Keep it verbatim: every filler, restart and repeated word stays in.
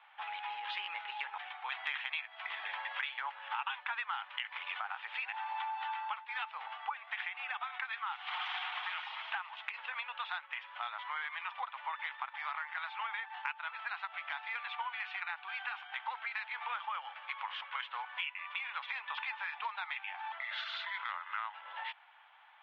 Membrillo sí, membrillo no. Puente Genil, el del membrillo, a Banca de Mar, el que lleva a la cecina. Partidazo, Puente Genil a Banca de Mar. Te lo contamos quince minutos antes, a las nueve menos cuarto, porque el partido arranca a las nueve, a través de las aplicaciones móviles y gratuitas de Cope y de Tiempo de Juego. Y por supuesto, en el mil doscientos quince de tu onda media. Y si ganamos...